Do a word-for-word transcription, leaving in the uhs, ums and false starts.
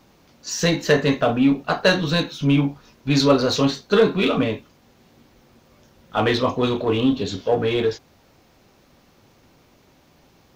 cento e setenta mil, até duzentos mil visualizações tranquilamente. A mesma coisa o Corinthians, o Palmeiras.